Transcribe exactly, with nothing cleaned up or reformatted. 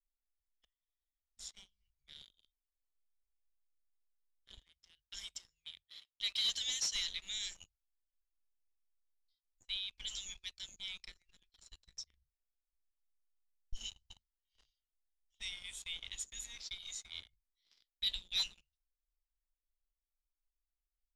Sí, no, ay, Dios, ay, Dios mío. Mira que yo también soy alemán. Sí, pero no me fue tan bien, casi no le presté atención. Sí, sí, es que es difícil. Pero bueno,